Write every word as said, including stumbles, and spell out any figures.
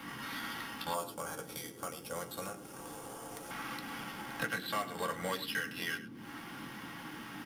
Well, this one had a few funny joints on it. Definitely signs of a lot of moisture in here.